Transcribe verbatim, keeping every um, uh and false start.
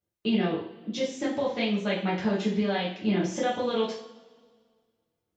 You know, just simple things like my coach would be like, you know, "Sit up a little t"